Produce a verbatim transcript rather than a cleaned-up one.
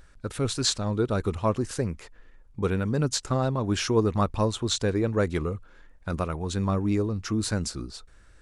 At first astounded, I could hardly think, but in a minute's time I was sure that my pulse was steady and regular, and that I was in my real and true senses.